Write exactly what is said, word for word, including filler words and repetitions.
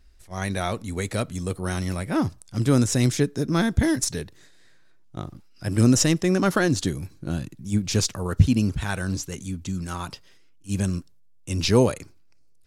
find out, you wake up, you look around, and you're like, oh, I'm doing the same shit that my parents did. Uh, I'm doing the same thing that my friends do. Uh, you just are repeating patterns that you do not even enjoy.